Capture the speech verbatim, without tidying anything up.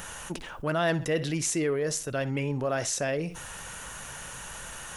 when I am deadly serious that I mean what I say.